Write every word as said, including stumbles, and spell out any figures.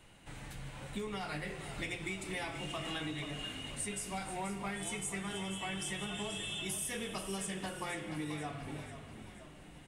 क्यों ना रहे, लेकिन बीच में आपको पतला मिलेगा। Six one point six seven one point seven four इससे भी पतला सेंटर पॉइंट मिलेगा आपको।